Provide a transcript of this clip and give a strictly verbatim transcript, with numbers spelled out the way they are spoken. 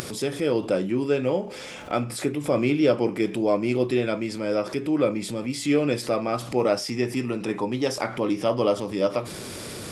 aconseje o te ayude, ¿no? Antes que tu familia, porque tu amigo tiene la misma edad que tú, la misma visión, está más, por así decirlo, entre comillas, actualizado a la sociedad actual.